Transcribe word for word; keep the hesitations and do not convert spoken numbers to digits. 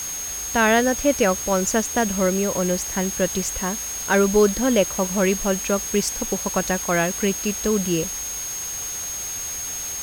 তাৰানাথে তেওঁক পঞ্চাছটা ধৰ্মীয় অনুষ্ঠান প্ৰতিষ্ঠা আৰু বৌদ্ধ লেখক হৰিভদ্ৰক পৃষ্ঠপোষকতা কৰাৰ কৃতিত্বও দিয়ে।